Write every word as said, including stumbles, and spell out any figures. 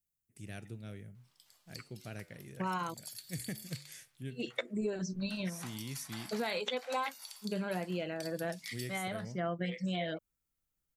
tirar de un avión. Ahí con paracaídas. Wow. Yo- Y, Dios mío. sí, sí, O sea, ese plan yo no lo haría, la verdad. muy Me da extremo. demasiado miedo.